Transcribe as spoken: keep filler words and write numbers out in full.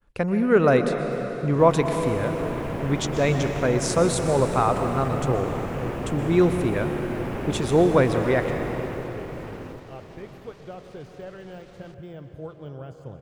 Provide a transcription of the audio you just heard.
Can we relate neurotic fear, in which danger plays so small a part or none at all, to real fear, which is always a reaction? Uh, Bigfoot Duck says Saturday night, ten p.m. Portland Wrestling.